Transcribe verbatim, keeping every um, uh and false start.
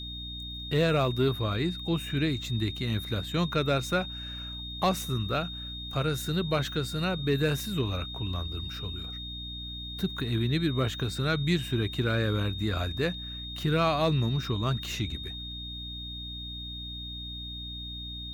Eğer aldığı faiz o süre içindeki enflasyon kadarsa aslında parasını başkasına bedelsiz olarak kullandırmış oluyor. Tıpkı evini bir başkasına bir süre kiraya verdiği halde kira almamış olan kişi gibi.